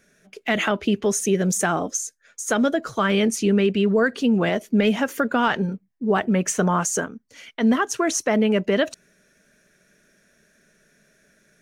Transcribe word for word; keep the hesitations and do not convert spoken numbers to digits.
at how people see themselves. Some of the clients you may be working with may have forgotten what makes them awesome. And that's where spending a bit of